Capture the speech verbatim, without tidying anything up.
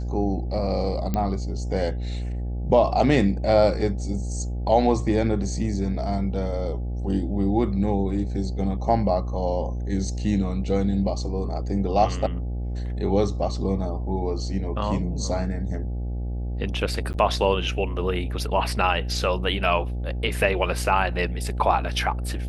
statistical uh, analysis there. But I mean, uh, it's it's almost the end of the season, and uh, we we would know if he's gonna come back or is keen on joining Barcelona. I think the last mm. time it was Barcelona who was, you know, keen oh. on signing him. Interesting, because Barcelona just won the league, was it last night? So that, you know, if they want to sign him, it's a quite an attractive